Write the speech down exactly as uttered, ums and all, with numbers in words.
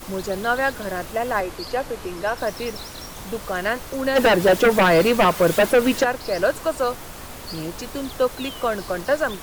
म्हज्या नव्या घरांतल्या लायटीच्या फिटिंगा खातीर दुकानान उण्या दर्ज्याच्यो वायरी वापरपाचो विचार केलोच कसो हें चिंतून तकली कणकणटा सामकी.